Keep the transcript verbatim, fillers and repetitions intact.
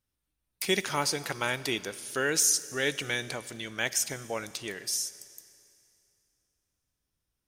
Kit Carson commanded the first Regiment of New Mexican Volunteers.